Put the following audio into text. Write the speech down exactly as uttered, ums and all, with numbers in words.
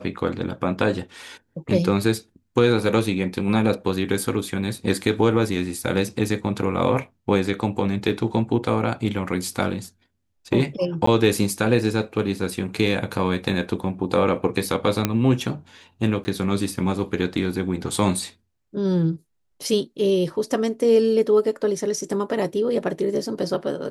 gráfico, el de la pantalla. Ok. Entonces, puedes hacer lo siguiente. Una de las posibles soluciones es que vuelvas y desinstales ese controlador o ese componente de tu computadora y lo reinstales, Ok. ¿sí? O desinstales esa actualización que acabo de tener tu computadora, porque está pasando mucho en lo que son los sistemas operativos de Windows once. Mm, sí, eh, justamente él le tuvo que actualizar el sistema operativo y a partir de eso empezó a,